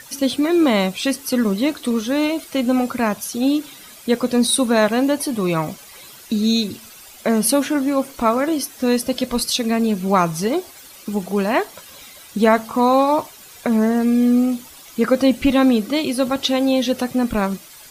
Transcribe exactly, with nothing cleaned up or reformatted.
Jesteśmy my, wszyscy ludzie, którzy w tej demokracji jako ten suweren decydują. I social view of power jest, to jest takie postrzeganie władzy w ogóle jako, um, jako tej piramidy i zobaczenie, że tak naprawdę